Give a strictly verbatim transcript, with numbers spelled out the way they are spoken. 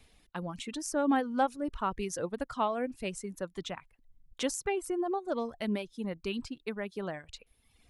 I want you to sew my lovely poppies over the collar and facings of the jacket, just spacing them a little and making a dainty irregularity.